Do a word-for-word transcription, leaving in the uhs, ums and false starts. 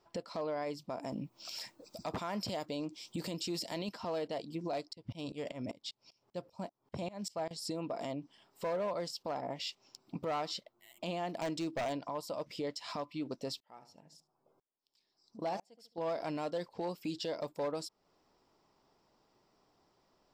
the Colorize button. Upon tapping, you can choose any color that you like to paint your image. The pan slash zoom button, photo or splash, brush, and undo button also appear to help you with this process. Let's explore another cool feature of Photoshop.